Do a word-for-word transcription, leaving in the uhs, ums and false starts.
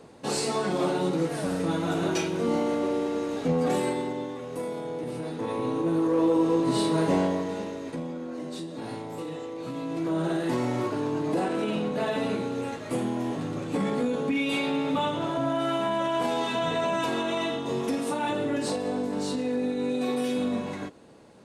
someone to find. If I made the road is right, and tonight can be mine. Lucky night, you could be mine. If I present to